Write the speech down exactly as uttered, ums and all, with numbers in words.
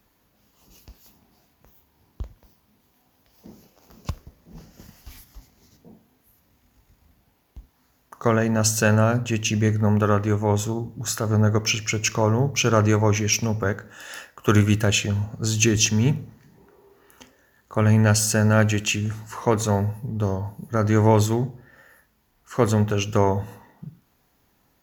Kolejna scena. Dzieci biegną do radiowozu ustawionego przy przedszkolu. Przy radiowozie Sznupek, który wita się z dziećmi. Kolejna scena. Dzieci wchodzą do radiowozu. Wchodzą też do